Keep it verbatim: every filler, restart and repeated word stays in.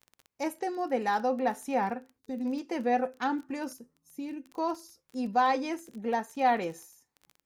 Este modelado glaciar permite ver amplios circos y valles glaciares.